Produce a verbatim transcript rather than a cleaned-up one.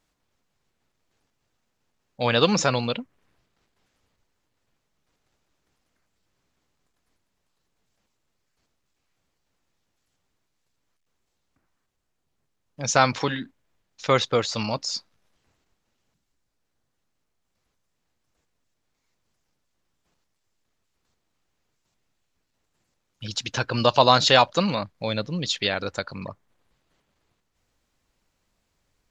Oynadın mı sen onları? Ya sen full first person mod. Hiç bir takımda falan şey yaptın mı? Oynadın mı hiçbir yerde takımda?